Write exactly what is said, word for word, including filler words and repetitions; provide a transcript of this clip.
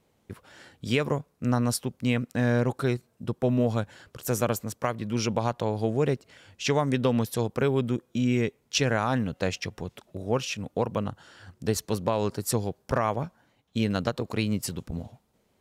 євро на наступні роки допомоги. Про це зараз насправді дуже багато говорять. Що вам відомо з цього приводу і чи реально те, щоб от Угорщину, Орбана десь позбавити цього права і надати Україні цю допомогу?